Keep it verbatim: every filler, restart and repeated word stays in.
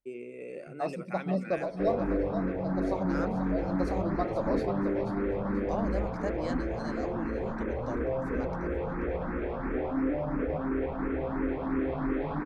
إيه، انت انا اللي اصلا فاتح بتعامل مكتب معاهم. اصلا؟ انت صاحب نعم. المكتب انت صاحب المكتب اصلا؟ اه، ده مكتبي انا انا الاول اللي كنت بتدرب في مكتب.